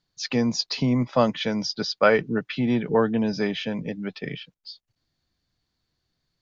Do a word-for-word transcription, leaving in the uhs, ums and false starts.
Skins team functions despite repeated organization invitations.